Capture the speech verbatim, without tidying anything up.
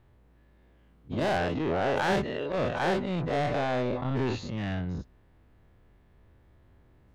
Yeah, you. I, I, look, I think that guy understands